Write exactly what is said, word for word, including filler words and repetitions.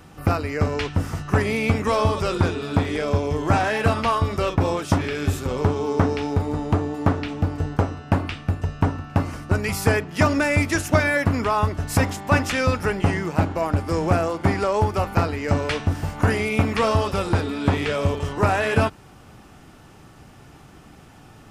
Valley-o, green grow the lily-o, right among the bushes, oh. Then they said, young maid, you sweared and wrong, six fine children you had born at the well below the valley-o, green grow the lily-o, right among